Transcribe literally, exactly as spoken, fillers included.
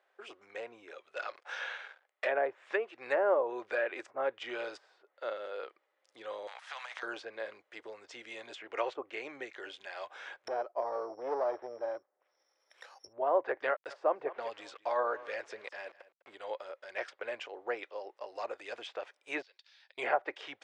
There's many of them. And I think now that it's not just, uh, you know, filmmakers and, and people in the T V industry, but also game makers now that are realizing that while techn- some technologies are advancing at, you know, a, an exponential rate, a, a lot of the other stuff isn't. And you have to keep